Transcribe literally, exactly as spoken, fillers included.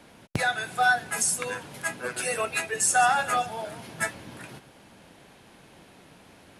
Ya me faltas tú, no quiero ni pensarlo, amor.